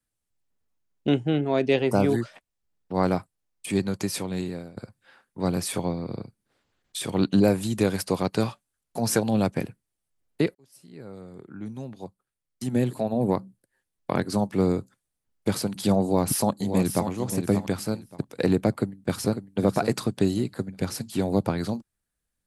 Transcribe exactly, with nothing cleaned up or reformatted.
Mhm, ouais, des T'as reviews. vu? Voilà. Tu es noté sur les, euh, voilà, sur, euh, sur l'avis des restaurateurs concernant l'appel. Et aussi euh, le nombre d'emails qu'on envoie. Par exemple, euh, personne qui envoie cent emails par jour, c'est pas une personne, elle n'est pas comme une personne, ne va pas être payée comme une personne qui envoie, par exemple,